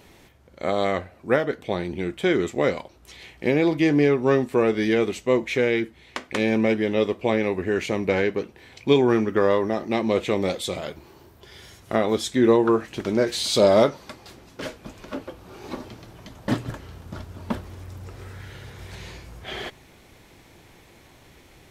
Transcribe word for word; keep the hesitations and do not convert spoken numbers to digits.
uh, rabbet plane here too as well. And it'll give me a room for the other spoke shave and maybe another plane over here someday, but little room to grow, not, not much on that side. Alright, let's scoot over to the next side.